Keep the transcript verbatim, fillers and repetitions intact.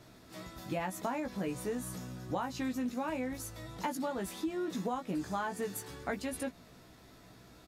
gas fireplaces, washers and dryers, as well as huge walk-in closets are just a